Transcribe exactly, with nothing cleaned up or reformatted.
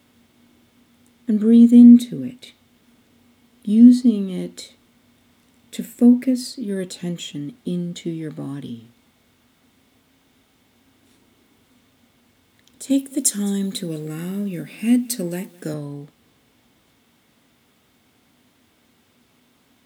and breathe into it, using it to focus your attention into your body. Take the time to allow your head to let go